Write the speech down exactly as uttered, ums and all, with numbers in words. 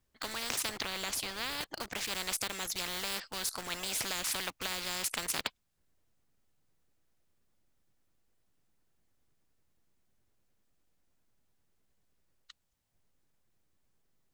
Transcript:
como en el centro de la ciudad o prefieren estar más bien lejos, como en islas, solo playa, descansar?